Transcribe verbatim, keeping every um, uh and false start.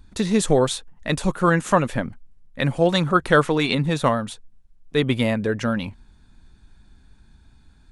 to his horse and took her in front of him, and holding her carefully in his arms, they began their journey.